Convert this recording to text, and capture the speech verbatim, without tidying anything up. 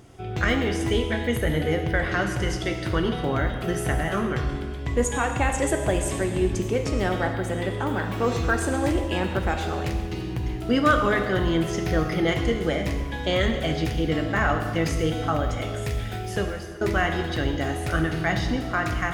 I'm your state representative for House District twenty-four, Lucetta Elmer. This podcast is a place for you to get to know Representative Elmer, both personally and professionally. We want Oregonians to feel connected with and educated about their state politics. So we're so glad you've joined us on a fresh new podcast